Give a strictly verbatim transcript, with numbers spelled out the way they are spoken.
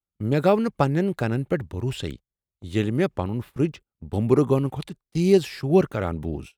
مےٚ گوٚو نہٕ پننین کنن پیٹھ بھروسے ییٚلہ مےٚ پنن فرٛج بوٚمبررٕ گنہٕ کھۄتہٕ تیز شور کران بوٗز۔